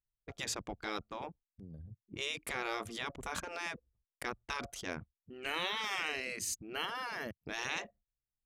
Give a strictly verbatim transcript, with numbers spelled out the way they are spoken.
από κάτω ναι. ή καράβια που θα είχαν κατάρτια. Nice, nice. Ναι.